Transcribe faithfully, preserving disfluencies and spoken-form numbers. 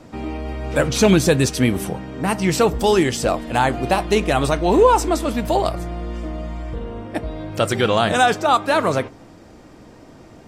Someone said this to me before. Matthew, you're so full of yourself. And I, with that thinking, I was like, well, who else am I supposed to be full of? That's a good line. And I stopped after. I was like,